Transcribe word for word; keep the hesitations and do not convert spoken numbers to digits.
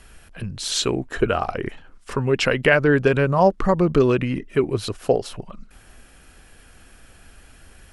And so could I, from which I gathered that in all probability it was a false one.